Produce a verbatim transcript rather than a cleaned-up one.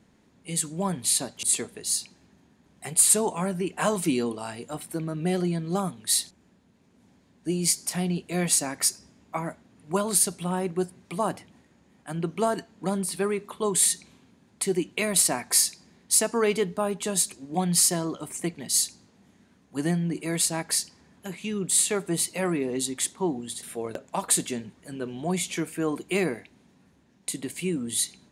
is one such surface, and so are the alveoli of the mammalian lungs. These tiny air sacs are well supplied with blood, and the blood runs very close to the air sacs, separated by just one cell of thickness. Within the air sacs, a huge surface area is exposed for the oxygen in the moisture-filled air to diffuse